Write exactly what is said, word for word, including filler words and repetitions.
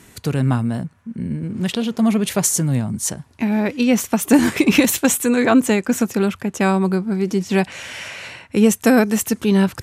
które mamy. Myślę, że to może być fascynujące. I jest, fascynu- jest fascynujące. Jako socjolożka ciała mogę powiedzieć, że jest to dyscyplina, w